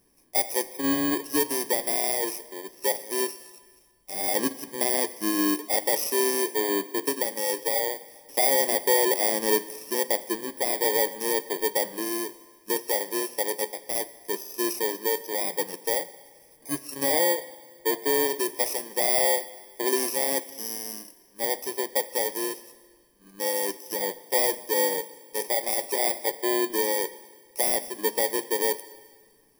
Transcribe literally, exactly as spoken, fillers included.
À propos, il y a des dommages au service, à l'équipement qui est attaché au côté de la maison. Faire un appel à un électricien parce que nous, quand on va revenir pour rétablir le service, ça va être important que ces choses-là soient en bon état. Puis sinon, au cours des prochaines heures, pour les gens qui n'auraient toujours pas de service, mais qui n'ont pas d'informations à propos de quand le service serait